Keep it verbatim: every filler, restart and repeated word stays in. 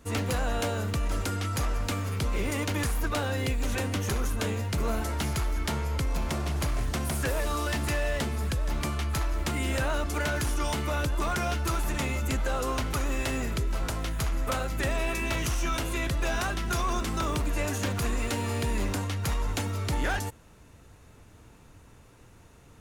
тебя и без твоих жемчужных глаз. Целый день я брожу по городу среди толпы. Поверь, ищу тебя одну, ну где же ты? Я